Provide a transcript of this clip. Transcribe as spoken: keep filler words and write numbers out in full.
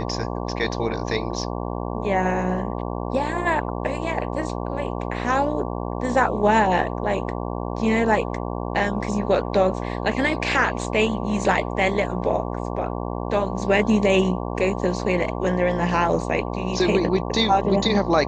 to, to go to all of the things. Yeah. Yeah. Oh yeah. Does like how does that work? Like, do you know like um because you've got dogs. Like I know cats they use like their litter box, but dogs, where do they go to the toilet when they're in the house? Like, do you So take we, them we to the do we do garden? have like